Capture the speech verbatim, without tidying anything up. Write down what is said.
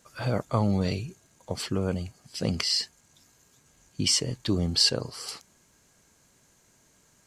her own way of learning things, he said to himself.